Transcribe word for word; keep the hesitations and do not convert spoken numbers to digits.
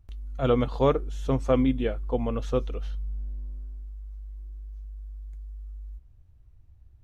a lo mejor son familia, como nosotros.